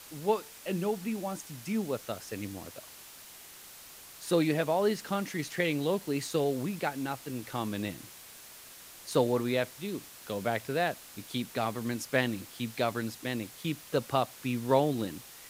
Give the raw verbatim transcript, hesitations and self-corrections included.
what, and nobody wants to deal with us anymore, though. So you have all these countries trading locally, so we got nothing coming in. So what do we have to do? Go back to that. We keep government spending, keep government spending, keep the puppy rolling.